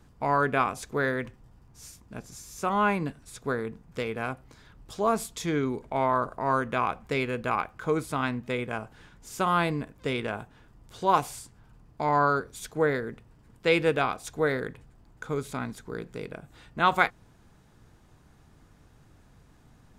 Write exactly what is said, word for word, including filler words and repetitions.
r dot squared, that's sine squared theta, plus two r r dot theta dot cosine theta sine theta, plus r squared theta dot squared cosine squared theta. Now if I